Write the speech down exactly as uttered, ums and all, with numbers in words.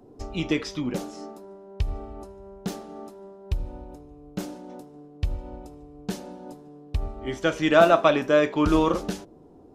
y texturas. Esta será la paleta de color